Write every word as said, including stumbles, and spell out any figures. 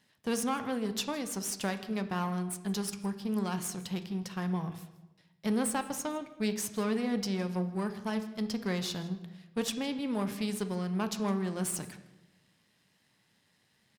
There was not really a choice of striking a balance and just working less or taking time off. In this episode, we explore the idea of a work-life integration, which may be more feasible and much more realistic.